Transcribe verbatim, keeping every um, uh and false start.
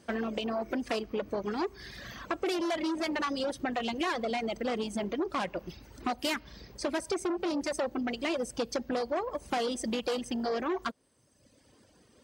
பண்ணணும் அப்படின்னா ஓப்பன் ஃபைல்குள்ள போகணும். அப்படி இல்லை ரீசெண்டாக நம்ம யூஸ் பண்ணுறோம் இல்லைங்களா, அதெல்லாம் இந்த இடத்துல ரீசெண்ட்னு காட்டும். Okay, so first simple inches open பண்ணிக்கலாம். இது ஸ்கெட்சப் லோகோ, ஃபைல்ஸ் டீடைல்ஸ் இங்கே வரும்.